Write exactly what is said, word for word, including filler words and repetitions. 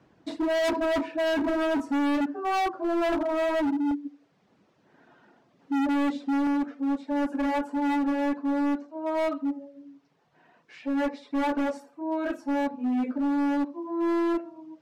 学不是如此不可以，myśl uczucia zwracane ku Tobie, Wszechświata Stwórco i Królu.